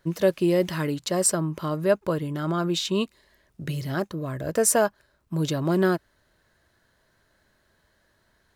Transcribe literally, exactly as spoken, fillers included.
अजंत्रकीय धाडीच्या संभाव्य परिणामाविशीं भिरांत वाडत आसा म्हज्या मनांत.